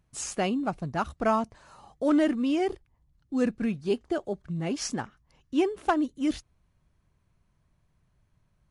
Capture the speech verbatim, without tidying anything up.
Steyn wat vandag praat onder meer oor projekte op Knysna. Een van die eerste